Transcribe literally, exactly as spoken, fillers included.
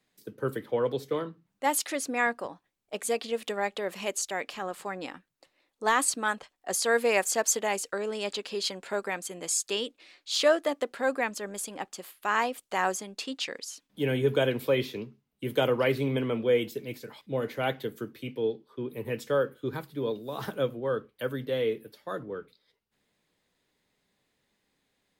The Perfect Horrible Storm? That's Chris Miracle, Executive Director of Head Start California. Last month, a survey of subsidized early education programs in the state showed that the programs are missing up to five thousand teachers. You know, you've got inflation. You've got a rising minimum wage that makes it more attractive for people who in Head Start who have to do a lot of work every day. It's hard work.